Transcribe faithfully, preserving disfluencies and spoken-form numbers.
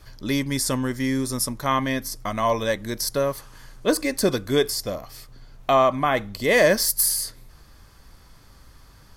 Leave me some reviews and some comments on all of that good stuff. Let's get to the good stuff. Uh, my guests